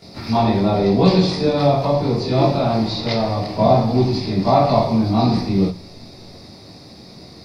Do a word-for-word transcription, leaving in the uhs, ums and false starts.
Man ir arī otrs papildus jautājums par būtiskiem pārkāpumiem amnestijos.